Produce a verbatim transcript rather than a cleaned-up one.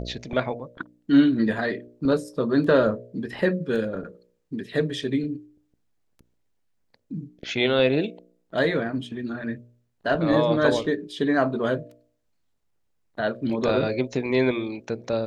مش هتمنحه بقى. امم دي حقيقة. بس طب انت بتحب بتحب شيرين؟ شيرين ايريل. ايوه يا عم، شيرين يعني. انت عارف ان هي اه اسمها طبعا. شيرين شيرين عبد الوهاب؟ عارف الموضوع ده؟ انت جبت منين انت انت